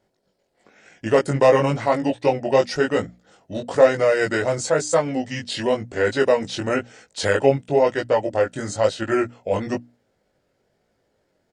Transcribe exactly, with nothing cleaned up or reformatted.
이 같은 발언은 한국 정부가 최근 우크라이나에 대한 살상무기 지원 배제 방침을 재검토하겠다고 밝힌 사실을 언급